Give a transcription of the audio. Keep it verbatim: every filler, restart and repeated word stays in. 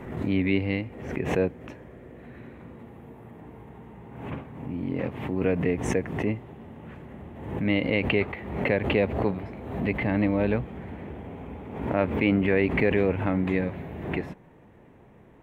ये भी है इसके साथ, ये पूरा देख सकते। मैं एक एक करके आपको दिखाने वाला हूँ, आप भी इंजॉय करें और हम भी आपके साथ।